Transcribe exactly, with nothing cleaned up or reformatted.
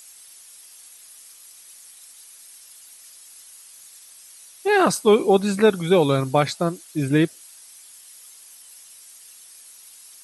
Ya aslında o, o diziler güzel oluyor. Yani baştan izleyip